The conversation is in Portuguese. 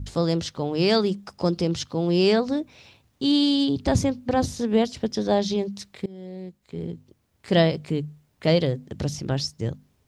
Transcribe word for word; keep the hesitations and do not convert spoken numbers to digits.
falemos com ele e que contemos com ele, e está sempre de braços abertos para toda a gente que, que, que, que queira aproximar-se dele.